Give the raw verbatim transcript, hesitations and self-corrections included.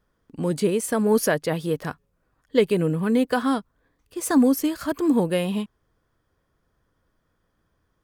مجھے سموسا چاہیے تھا لیکن انہوں نے کہا کہ سموسے ختم ہو گئے ہیں۔